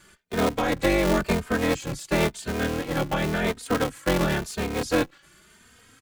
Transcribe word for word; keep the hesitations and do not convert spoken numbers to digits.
you know, by day working for nation states and then, you know, by night sort of freelancing? Is it,